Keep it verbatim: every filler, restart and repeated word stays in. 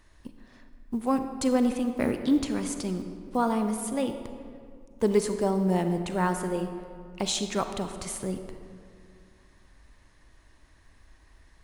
Won't do anything very interesting while I'm asleep, the little girl murmured drowsily as she dropped off to sleep.